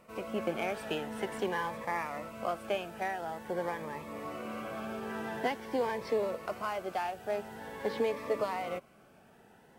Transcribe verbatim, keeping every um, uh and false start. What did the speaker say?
to keep an airspeed of sixty miles per hour while staying parallel to the runway. Next, you want to apply the dive brake, which makes the glider